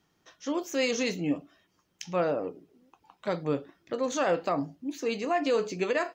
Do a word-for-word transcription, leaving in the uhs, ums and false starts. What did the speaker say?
живут своей жизнью, как бы продолжают там ну, свои дела делать и говорят